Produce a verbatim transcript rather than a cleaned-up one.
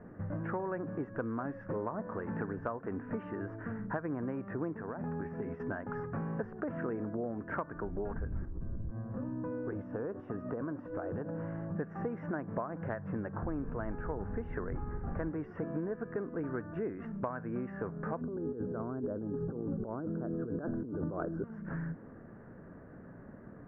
Trawling is the most likely to result in fishes having a need to interact with sea snakes, especially in warm tropical waters. Research has demonstrated that sea snake bycatch in the Queensland trawl fishery can be significantly reduced by the use of properly designed and installed bycatch reduction devices